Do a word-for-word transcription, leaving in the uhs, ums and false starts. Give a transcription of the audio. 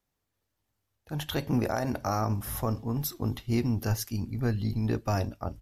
Dann strecken wir einen Arm von uns und heben das gegenüberliegende Bein an.